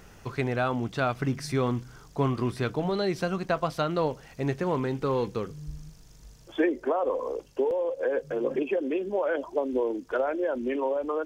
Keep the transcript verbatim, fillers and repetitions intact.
generaba mucha fricción con Rusia. ¿Cómo analizás lo que está pasando en este momento, doctor? Sí, claro. Todo, eh, el origen mismo es cuando Ucrania en mil novecientos